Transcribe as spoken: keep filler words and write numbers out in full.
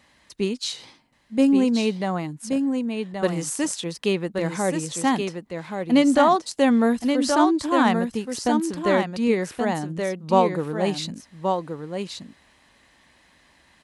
speech. Bingley speech. made no answer. Bingley made no but answer. his sisters gave it but their hearty assent, gave it their hearty and assent. indulged their mirth and for some time at the expense of their dear friends' vulgar relations. Vulgar relations.